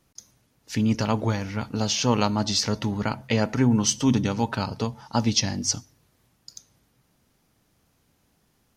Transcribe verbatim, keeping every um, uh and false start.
Finita la guerra lasciò la magistratura e aprì uno studio di avvocato a Vicenza.